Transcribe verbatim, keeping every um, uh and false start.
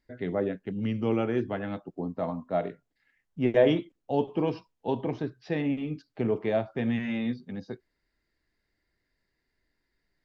que vayan, que mil dólares vayan a tu cuenta bancaria. Y hay otros, otros exchanges que lo que hacen es, en ese